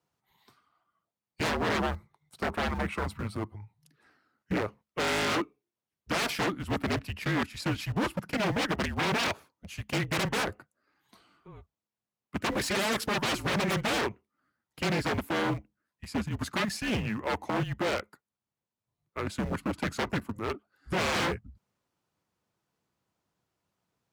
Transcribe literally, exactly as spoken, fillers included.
Yeah, whatever. Stop trying to make Shakespeare's happen. Yeah. Uh, Dasha is with an empty chair. She says she was with King Omega, but he ran off, and she can't get him back. But then we see Alex Marvez running him down. Kenny's on the phone. He says, it was great seeing you. I'll call you back. I assume we're supposed to take something from that.